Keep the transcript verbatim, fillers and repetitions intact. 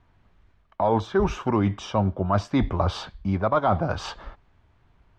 Els seus fruits són comestibles i, de vegades,